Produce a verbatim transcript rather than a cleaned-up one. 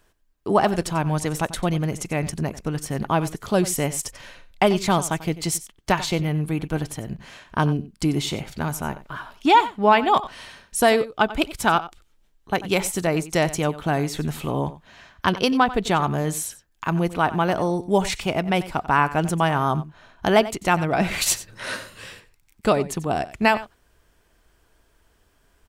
whatever the time was, it was like twenty minutes to go into the next bulletin. I was the closest, any chance I could just dash in and read a bulletin and do the shift. And I was like, oh, yeah, why not? So I picked up like yesterday's dirty old clothes from the floor, and in my pyjamas and with like my little wash kit and makeup bag under my arm, I legged it down the road, got into work. Now,